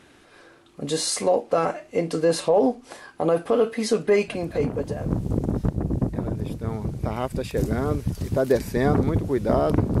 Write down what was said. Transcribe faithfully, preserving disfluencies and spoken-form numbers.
and just slot that into this hole, and I've put a piece of baking paper down. Eles estão, a tarrafa está chegando e está descendo, muito cuidado.